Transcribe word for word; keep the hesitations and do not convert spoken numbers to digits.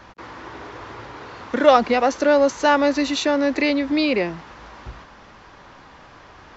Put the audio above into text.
рок я построила самую защищенную треню в мире